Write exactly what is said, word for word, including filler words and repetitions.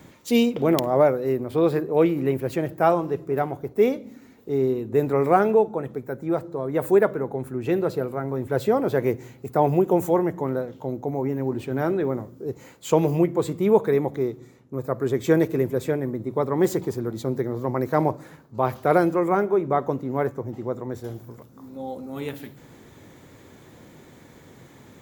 Sí, bueno, a ver, eh, nosotros hoy la inflación está donde esperamos que esté, eh, dentro del rango, con expectativas todavía fuera, pero confluyendo hacia el rango de inflación, o sea que estamos muy conformes con, la, con cómo viene evolucionando y bueno, eh, somos muy positivos, creemos que nuestra proyección es que la inflación en veinticuatro meses, que es el horizonte que nosotros manejamos, va a estar dentro del rango y va a continuar estos veinticuatro meses dentro del rango. No, no hay efecto.